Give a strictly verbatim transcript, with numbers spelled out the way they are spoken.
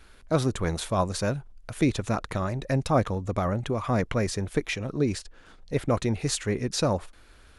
As the twins' father said, a feat of that kind entitled the Baron to a high place in fiction at least, if not in history itself.